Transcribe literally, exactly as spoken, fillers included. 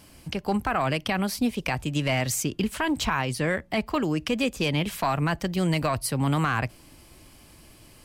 che con parole che hanno significati diversi. Il franchiser è colui che detiene il format di un negozio monomarca